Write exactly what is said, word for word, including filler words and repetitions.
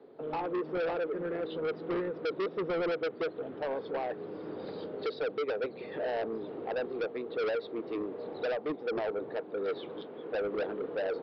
Obviously, a lot of international experience, but this is a little bit different. Tell us why. Just so big, I think. Um, I don't think I've been to a race meeting, but I've been to the Melbourne Cup for this, probably one hundred thousand.